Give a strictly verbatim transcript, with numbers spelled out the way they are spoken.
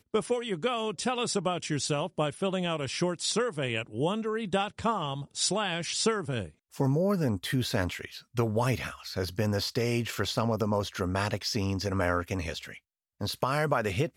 Before you go, tell us about yourself by filling out a short survey at Wondery.com slash survey. For more than two centuries, the White House has been the stage for some of the most dramatic scenes in American history. Inspired by the hit